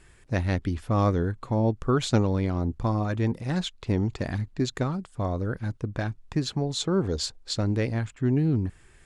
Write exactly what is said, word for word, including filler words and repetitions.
The happy father called personally on Pod and asked him to act as godfather at the baptismal service Sunday afternoon.